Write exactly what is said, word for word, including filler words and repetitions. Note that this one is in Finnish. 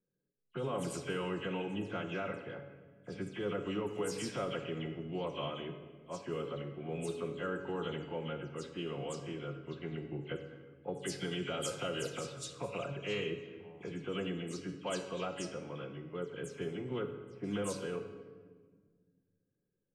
pelaamisessa ei ole oikein ollut mitään järkeä. Ja sitten tietää, kun joukkueen sisältäkin niin kuin vuotaa niitä asioita, niin kuin mä muistan Eric Gordonin kommentit vaikka viime vuonna siitä, että, kuskin, niin kuin, että oppiks ne mitään tässä häviössä, että ei. Ja sitten jotenkin niin kuin, sit paistoi läpi semmoinen, niin kuin, että, että, niin kuin, että siinä menot ei ole